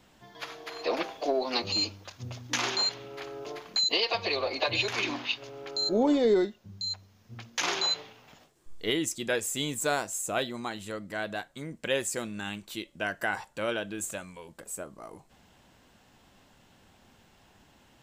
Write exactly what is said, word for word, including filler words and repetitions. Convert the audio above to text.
Tem um corno aqui. Eita, Freula, e tá de jupe-jupe. Ui, ui, ui. Eis que da cinza sai uma jogada impressionante da cartola do Samuca Saval.